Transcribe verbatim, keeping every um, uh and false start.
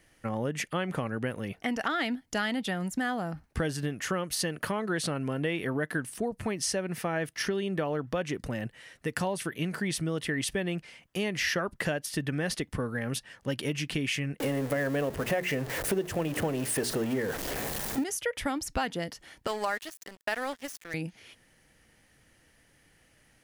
Knowledge. I'm Connor Bentley. And I'm Dinah Jones-Mallow. President Trump sent Congress on Monday a record four point seven five trillion dollars budget plan that calls for increased military spending and sharp cuts to domestic programs like education and environmental protection for the twenty twenty fiscal year. Mister Trump's budget, the largest in federal history,